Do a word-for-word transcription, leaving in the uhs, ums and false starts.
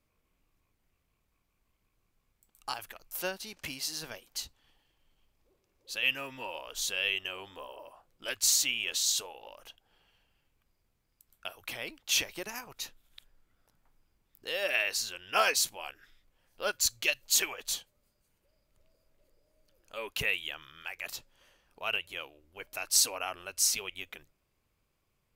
I've got thirty pieces of eight. Say no more, say no more. Let's see your sword. Okay, check it out. Yeah, this is a nice one. Let's get to it. Okay, you maggot. Why don't you whip that sword out and let's see what you can